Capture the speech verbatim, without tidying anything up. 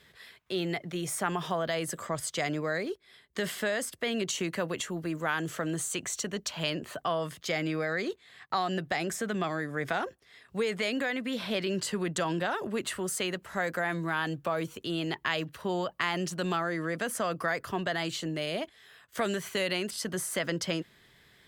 in the summer holidays across January. The first being Echuca, which will be run from the sixth to the tenth of January on the banks of the Murray River. We're then going to be heading to Wodonga, which will see the program run both in a pool and the Murray River, so a great combination there, from the thirteenth to the seventeenth.